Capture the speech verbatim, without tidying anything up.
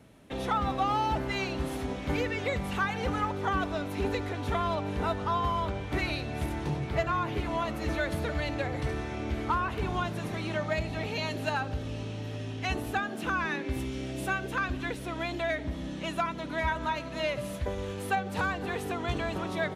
Control of all things, even your tiny little problems. He's in control of all things. And all he wants is your surrender. All he wants is for you to raise your hands up. And sometimes, sometimes your surrender is on the ground like this. Sometimes your surrender is with your